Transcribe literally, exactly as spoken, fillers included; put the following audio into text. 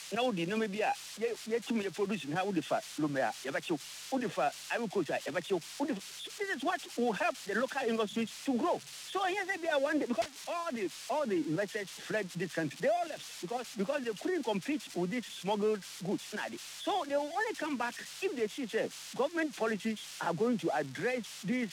na wo di no me bia ye ye tumi ye produce na wo di fa lumea ye ba chiw wo di fa agriculture ye ba chiw wo di this is what will help the local industries to grow. So yes, bia one day because all the all the investors fled this country, they all left because because they couldn't compete with these smuggled goods. So they will only come back if they see that government policies are going to address these